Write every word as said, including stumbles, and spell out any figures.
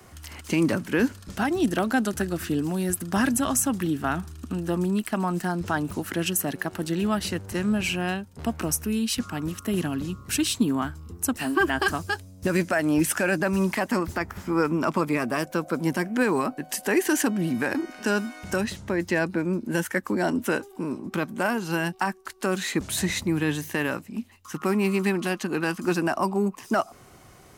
Dzień dobry. Pani droga do tego filmu jest bardzo osobliwa. Dominika Montean-Pańków, reżyserka, podzieliła się tym, że po prostu jej się pani w tej roli przyśniła. Co pani na to? No wie pani, skoro Dominika to tak opowiada, to pewnie tak było. Czy to jest osobliwe? To dość, powiedziałabym, zaskakujące, prawda, że aktor się przyśnił reżyserowi. Zupełnie nie wiem dlaczego, dlatego, że na ogół, no